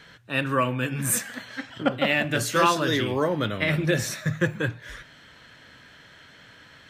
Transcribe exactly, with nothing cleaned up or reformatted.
and Romans and astrology. Especially Roman omens. And